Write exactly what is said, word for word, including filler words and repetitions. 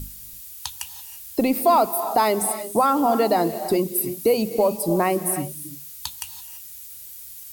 three-fourths times one hundred twenty dey equal to ninety.